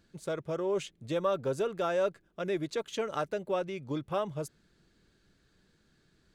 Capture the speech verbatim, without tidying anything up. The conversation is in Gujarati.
સરફરોશ, જેમાં ગઝલ ગાયક અને વિચક્ષણ આતંકવાદી ગુલફામ હસ